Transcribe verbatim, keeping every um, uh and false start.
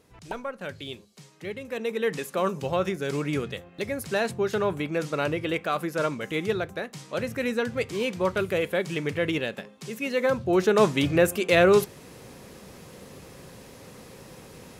Number thirteen, trading करने के लिए डिस्काउंट बहुत ही जरूरी होते हैं, लेकिन स्प्लैश पोशन ऑफ वीकनेस बनाने के लिए काफी सारा मटेरियल लगता है और इसके रिजल्ट में एक बॉटल का इफेक्ट लिमिटेड ही रहता है। इसकी जगह हम पोशन ऑफ वीकनेस की एरोज